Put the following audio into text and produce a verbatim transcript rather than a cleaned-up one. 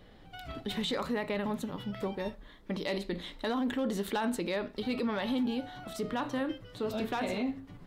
Ich verstehe auch sehr gerne runter auf dem Klo, gell? Wenn ich ehrlich bin. Wir haben noch ein Klo, diese Pflanze, gell? Ich lege immer mein Handy auf die Platte, sodass okay. die Pflanze